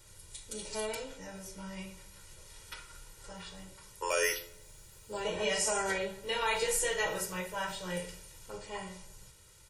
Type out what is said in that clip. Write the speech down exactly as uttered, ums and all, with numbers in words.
Okay. That was my flashlight. Light. Light? Yes. I'm sorry. No, I just said that was my flashlight. Okay.